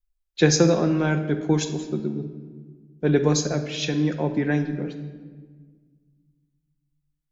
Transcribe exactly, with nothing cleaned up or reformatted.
جسد آن مرد به پشت افتاده بود و لباس ابریشمی آبی رنگی داشت.